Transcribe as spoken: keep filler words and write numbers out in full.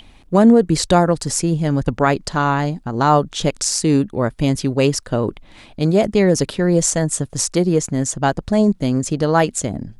One would be startled to see him with a bright tie, a loud checked suit, or a fancy waistcoat, and yet there is a curious sense of fastidiousness about the plain things he delights in.